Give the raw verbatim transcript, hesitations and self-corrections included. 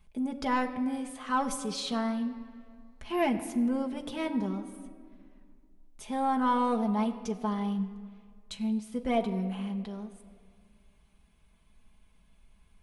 In the darkness houses shine, parents move the candles, till on all the night divine turns the bedroom handles.